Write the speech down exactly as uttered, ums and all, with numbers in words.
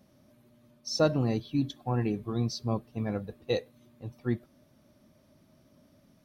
Suddenly a huge quantity of green smoke came out of the pit, and three